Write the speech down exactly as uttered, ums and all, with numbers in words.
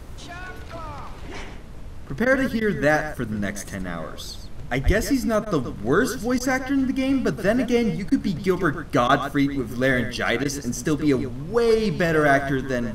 Prepare to hear that for the next ten hours. I guess he's not the worst voice actor in the game, but then again, you could be Gilbert Gottfried with laryngitis and still be a way better actor than